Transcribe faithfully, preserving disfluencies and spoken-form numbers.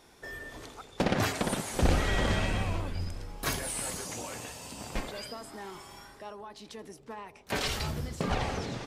Just us now. Gotta watch each other's back.